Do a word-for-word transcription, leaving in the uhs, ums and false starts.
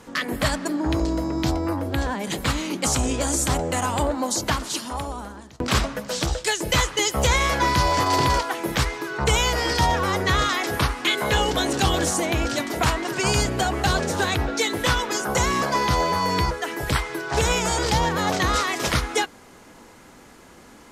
Under the moonlight, you see a sight that almost stops your heart. Cause this is dead love, dead love night, and no one's gonna save you from the beast about to strike. You know it's dead love, dead love night. Yep.